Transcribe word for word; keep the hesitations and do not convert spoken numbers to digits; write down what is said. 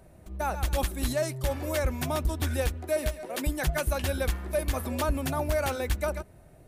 Confiei como irmão, tudo lhe dei. Pra minha casa lhe levei, mas o mano não era legal.